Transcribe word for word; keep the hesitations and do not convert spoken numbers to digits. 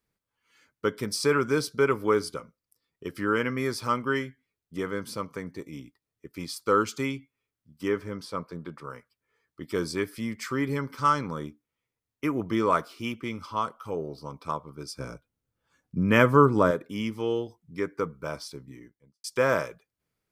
But consider this bit of wisdom. If your enemy is hungry, give him something to eat. If he's thirsty, give him something to drink. Because if you treat him kindly, it will be like heaping hot coals on top of his head. Never let evil get the best of you. Instead,